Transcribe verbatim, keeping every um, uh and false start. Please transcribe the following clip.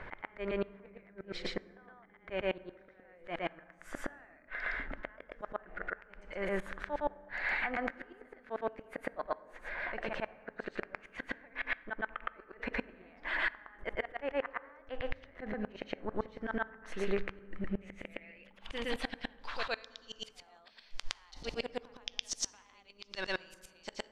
and then information they close them. So that's what the bracket is for. And the reason for these symbols, okay, not not picking it, is that they add extra information which is not absolutely necessary. This is a quirky detail that we could quite justify adding in the